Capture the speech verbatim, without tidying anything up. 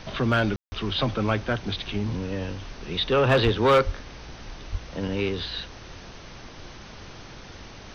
For a man to go through something like that, Mister Keene. Yeah, but he still has his work, and he's